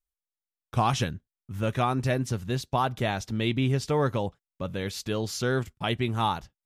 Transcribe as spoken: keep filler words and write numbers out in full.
Caution. The contents of this podcast may be historical, but they're still served piping hot.